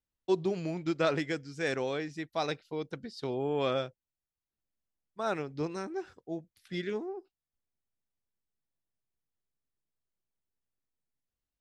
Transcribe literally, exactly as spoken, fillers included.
todo mundo da Liga dos Heróis e fala que foi outra pessoa. Mano, do nada, o filho.